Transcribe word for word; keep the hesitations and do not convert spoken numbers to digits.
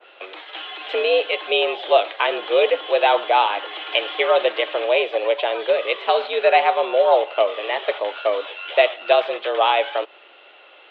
To me, it means, look, I'm good without God, and here are the different ways in which I'm good. It tells you that I have a moral code, an ethical code, that doesn't derive from